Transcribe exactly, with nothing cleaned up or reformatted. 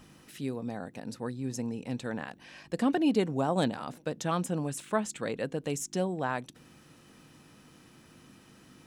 Few Americans were using the internet. The company did well enough, but Johnson was frustrated that they still lagged